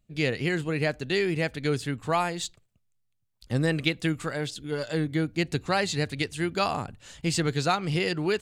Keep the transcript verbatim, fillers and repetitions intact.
get it. Here's what he'd have to do. He'd have to go through Christ. And then to get through Christ, uh, get to Christ, you'd have to get through God. He said, because I'm hid with